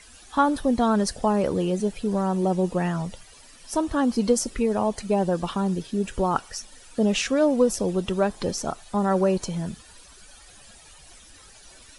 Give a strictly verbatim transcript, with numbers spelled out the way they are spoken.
Hans went on as quietly as if he were on level ground. Sometimes he disappeared altogether behind the huge blocks, then a shrill whistle would direct us on our way to him.